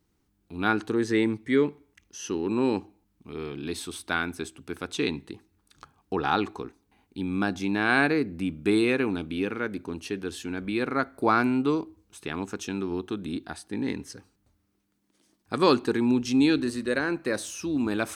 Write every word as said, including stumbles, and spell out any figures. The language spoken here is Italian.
Un altro esempio sono eh, le sostanze stupefacenti o l'alcol. Immaginare di bere una birra, di concedersi una birra quando stiamo facendo voto di astinenza. A volte il rimuginio desiderante assume la